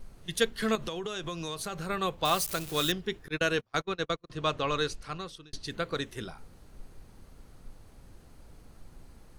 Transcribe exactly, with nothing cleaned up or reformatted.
विचक्षण दौड़ एवं असाधारण पास तांको ओलंपिक क्रीडा रे भाग नेबाकु थिबा दल रे स्थान सुनिश्चित करिथिला।